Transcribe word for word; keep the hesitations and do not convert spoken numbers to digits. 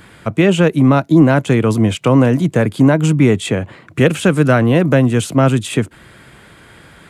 papierze i ma inaczej rozmieszczone literki na grzbiecie. Pierwsze wydanie będziesz smażyć się w